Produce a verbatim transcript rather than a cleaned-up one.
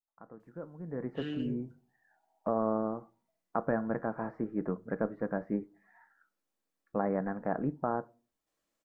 atau juga mungkin dari segi hmm. uh, apa yang mereka kasih gitu, mereka bisa kasih layanan kayak lipat